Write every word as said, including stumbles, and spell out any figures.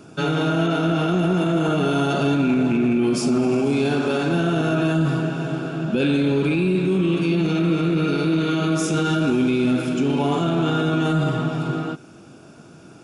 أن نسوي بنانه بل يريد الإنسان ليفجر أمامه